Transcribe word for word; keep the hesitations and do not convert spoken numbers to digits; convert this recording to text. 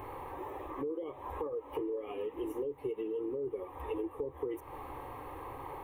Murdoch Park and Ride is located in Murdoch and incorporates